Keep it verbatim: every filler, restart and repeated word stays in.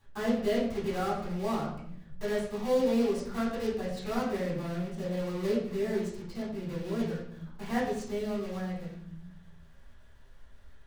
I begged to get off and walk, but as the whole way was carpeted by strawberry vines and there were late berries to tempt me to loiter, I had to stay on the wagon.